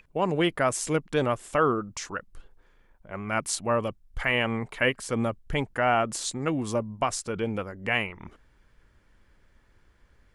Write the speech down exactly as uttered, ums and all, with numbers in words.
One week I slipped in a third trip, and that's where the pancakes and the pink-eyed snoozer busted into the game.